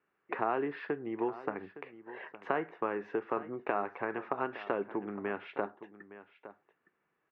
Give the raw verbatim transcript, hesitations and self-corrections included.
musikalische Niveau sank. Zeitweise fanden gar keine Veranstaltungen mehr statt.